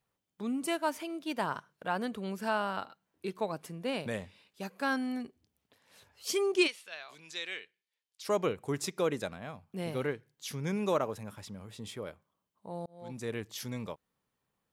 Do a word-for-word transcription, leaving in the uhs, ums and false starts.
문제가 생기다라는 동사일 것 같은데 네. 약간 신기했어요. 문제를 트러블, 골칫거리잖아요. 네. 이거를 주는 거라고 생각하시면 훨씬 쉬워요. 어... 문제를 주는 거.